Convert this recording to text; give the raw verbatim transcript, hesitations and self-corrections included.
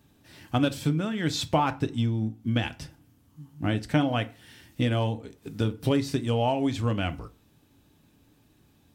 On that familiar spot that you met, right? It's kind of like, you know, the place that you'll always remember.